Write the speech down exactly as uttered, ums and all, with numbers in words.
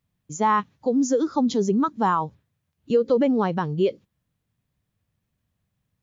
ra, cũng giữ không cho dính mắc vào yếu tố bên ngoài bảng điện.